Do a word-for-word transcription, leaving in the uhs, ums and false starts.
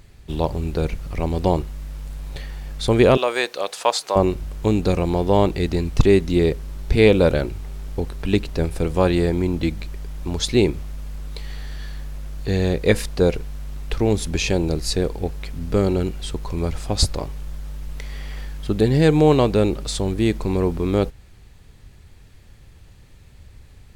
under Ramadan. Som vi alla vet att fastan under Ramadan är den tredje pelaren och plikten för varje myndig muslim. Efter trons bekännelse och bönen så kommer fastan. Så den här månaden som vi kommer att bemöta